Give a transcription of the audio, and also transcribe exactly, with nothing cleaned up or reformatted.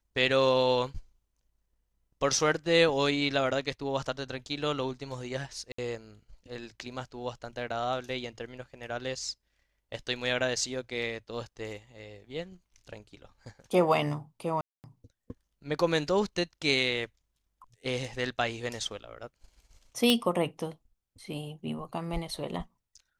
Pero por suerte hoy la verdad que estuvo bastante tranquilo. Los últimos días em, el clima estuvo bastante agradable y en términos generales estoy muy agradecido que todo esté eh, bien, tranquilo. Qué bueno, qué bueno. Me comentó usted que es del país Venezuela, ¿verdad? Sí, correcto. Sí, vivo acá en Venezuela.